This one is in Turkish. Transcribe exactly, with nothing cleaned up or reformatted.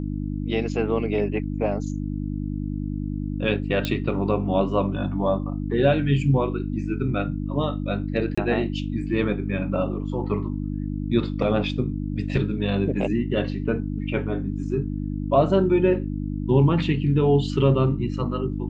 Yeni sezonu gelecek Friends. Evet, gerçekten o da muazzam yani bu arada. Leyla Mecnun bu arada izledim ben ama ben T R T'de Aha. hiç izleyemedim yani, daha doğrusu oturdum. YouTube'dan açtım, bitirdim yani diziyi. Gerçekten mükemmel bir dizi. Bazen böyle normal şekilde o sıradan insanların